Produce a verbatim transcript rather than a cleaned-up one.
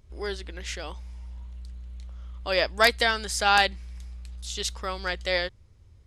where's it gonna show? Oh yeah, right there on the side. It's just Chrome right there.